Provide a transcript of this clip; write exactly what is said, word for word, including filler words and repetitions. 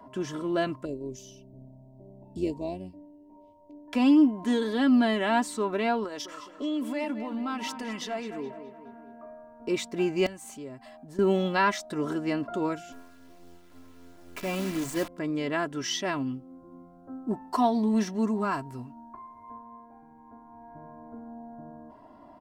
dos relâmpagos. E agora? Quem derramará sobre elas um verbo no mar estrangeiro? Estridência de um astro redentor? Quem lhes apanhará do chão o colo esboroado?